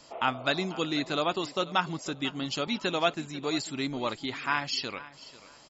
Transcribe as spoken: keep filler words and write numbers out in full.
اولین قله تلاوت استاد محمود صدیق منشاوی، تلاوت زیبای سوره مبارکه حشر.